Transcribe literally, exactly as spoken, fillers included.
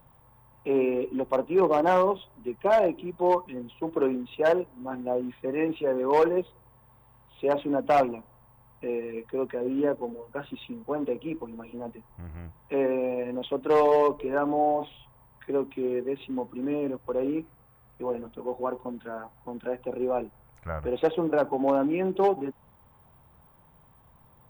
eh, los partidos ganados de cada equipo en su provincial, más la diferencia de goles, se hace una tabla. Eh, creo que había como casi cincuenta equipos, imagínate. Uh-huh. eh, nosotros quedamos, creo que décimo primero por ahí, y bueno, nos tocó jugar contra, contra este rival. Claro. Pero se hace un reacomodamiento de